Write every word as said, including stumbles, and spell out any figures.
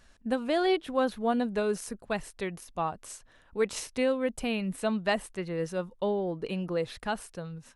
The village was one of those sequestered spots which still retained some vestiges of old English customs.